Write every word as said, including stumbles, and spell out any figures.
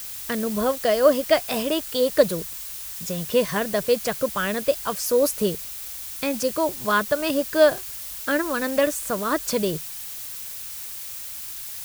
अनुभउ कयो हिक अहिड़े केक जो, जंहिं खे हर दफ़े चक पाइण ते अफ़सोसु थिए ऐं जेको वात में हिक अणवणंदड़ सवादु छॾे।